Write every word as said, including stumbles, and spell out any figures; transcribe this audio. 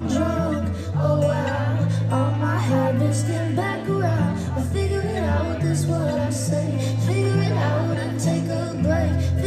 Drunk, oh wow, all my habits get back around. I figure it out, this what I say. Figure it out and take a break.